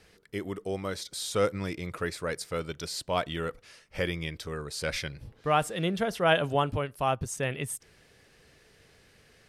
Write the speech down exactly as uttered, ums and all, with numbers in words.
it would almost certainly increase rates further despite Europe heading into a recession. Bryce, an interest rate of one point five percent is